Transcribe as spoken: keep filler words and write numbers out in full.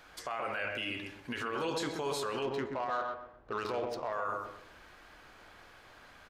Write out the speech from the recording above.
spot on that bead. And if you're a little too close or a little too far, the results are